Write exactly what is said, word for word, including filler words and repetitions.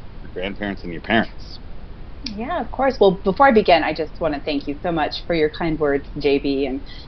your grandparents and your parents. Yeah, of course. Well, before I begin, I just want to thank you so much for your kind words, J B, and